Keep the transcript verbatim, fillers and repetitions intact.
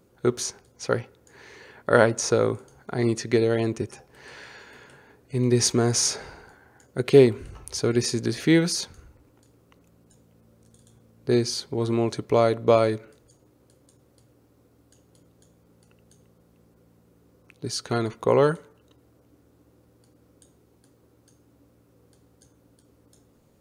Oops, sorry. All right, so I need to get oriented in this mess. Okay, so this is the diffuse. This was multiplied by this kind of color.